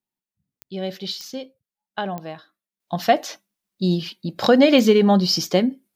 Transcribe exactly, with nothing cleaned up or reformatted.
il réfléchissait à l'envers. En fait, il, il prenait les éléments du système,